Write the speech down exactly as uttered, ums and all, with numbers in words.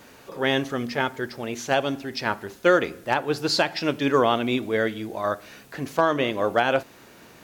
ran from chapter twenty-seven through chapter thirty. That was the section of Deuteronomy where you are confirming or ratifying